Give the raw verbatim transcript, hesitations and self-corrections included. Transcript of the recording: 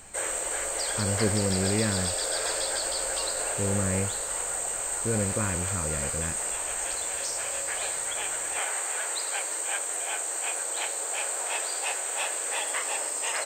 ฟังคือทีวันนี้หรือยังรู้ไหมเรื่องนั้นกลายเป็นข่าวใหญ่ไปแล้ว